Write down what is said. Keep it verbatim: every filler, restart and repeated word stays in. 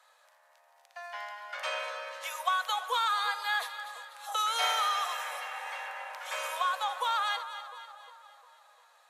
You are the one.